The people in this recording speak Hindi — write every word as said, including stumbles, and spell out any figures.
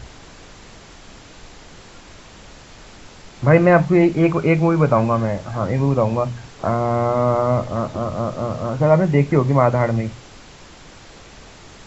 भाई मैं आपको एक एक, एक मूवी बताऊंगा मैं, हाँ एक मूवी बताऊंगा। आ, आ, आ, आ, आ, आ, शायद आपने देखी होगी माधाड़ में।